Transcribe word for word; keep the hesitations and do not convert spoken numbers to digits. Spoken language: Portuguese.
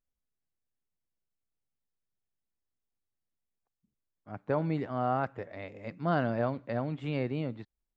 Até um milhão. Ah, até- é, é- mano, é um, é um dinheirinho.